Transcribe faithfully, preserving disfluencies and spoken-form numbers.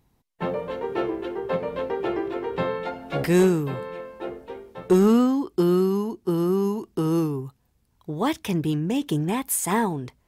Goo. Ooh, ooh, ooh, ooh. What can be making that sound?